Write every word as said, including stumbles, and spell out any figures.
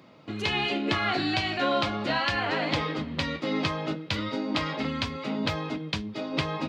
Take my little